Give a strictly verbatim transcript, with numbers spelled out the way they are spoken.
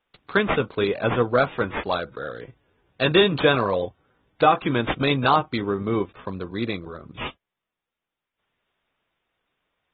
principally as a reference library, and in general, documents may not be removed from the reading rooms.